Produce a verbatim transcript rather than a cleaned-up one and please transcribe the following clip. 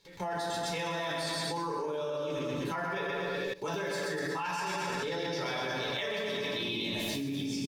Parts to tail lamps, motor oil, even the carpet. Whether it's for your classic or daily driver, get everything you need in a few easy